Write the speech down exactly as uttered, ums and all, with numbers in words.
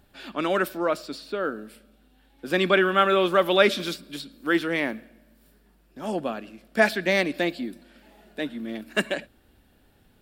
in order for us to serve. Does anybody remember those revelations? Just, just raise your hand. Nobody. Pastor Danny, thank you. Thank you, man.